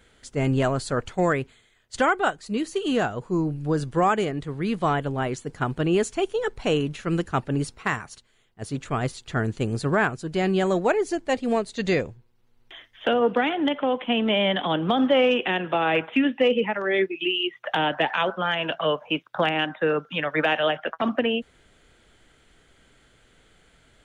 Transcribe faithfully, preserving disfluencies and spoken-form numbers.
Daniela Sartori. Starbucks' new C E O, who was brought in to revitalize the company, is taking a page from the company's past as he tries to turn things around. So, Daniela, what is it that he wants to do? So Brian Niccol came in on Monday, and by Tuesday he had already released uh, the outline of his plan to, you know, revitalize the company.